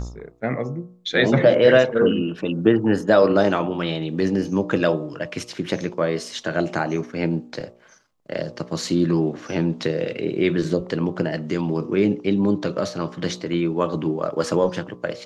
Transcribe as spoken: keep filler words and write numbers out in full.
بس فاهم قصدي؟ مش اي انت صاحب ايه رايك في يستاهل. ال... في البيزنس ده اونلاين عموما؟ يعني بيزنس ممكن لو ركزت فيه بشكل كويس، اشتغلت عليه وفهمت آه، تفاصيله، وفهمت آه، ايه إيه بالظبط اللي ممكن اقدمه، وايه إيه المنتج اصلا المفروض اشتريه واخده واسوقه بشكل كويس.